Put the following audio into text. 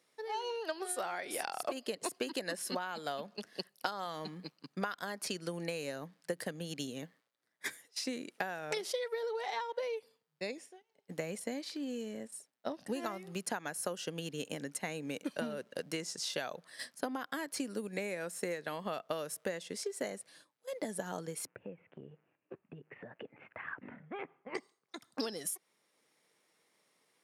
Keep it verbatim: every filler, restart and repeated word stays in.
I'm sorry, y'all. Speaking speaking of swallow, um, my auntie Lunell, the comedian, she uh, is she really with L B? They say they say she is. Okay. We're gonna be talking about social media entertainment uh this show. So my auntie Lunell said on her uh special, she says, "When does all this pesky dick sucking stop?" When it's